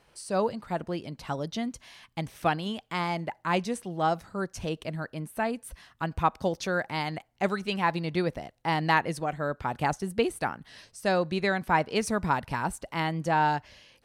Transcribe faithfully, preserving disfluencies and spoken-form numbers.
so incredibly intelligent and funny. And I just love her take and her insights on pop culture and everything having to do with it. And that is what her podcast is based on. So Be There in Five is her podcast. And uh,